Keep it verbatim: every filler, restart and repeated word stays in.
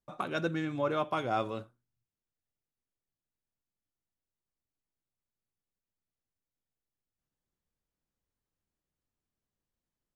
Apagar da minha memória eu apagava.